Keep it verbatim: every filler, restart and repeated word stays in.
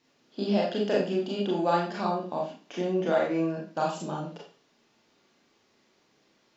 he had pleaded guilty to one count of drink driving last month